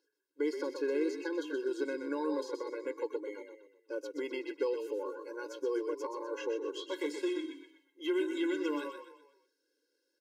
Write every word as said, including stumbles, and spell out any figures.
Based on today's chemistry, there's an enormous amount of nickel demand that we need to build for, and that's really what's on our shoulders. Okay, so you're in, you're in the right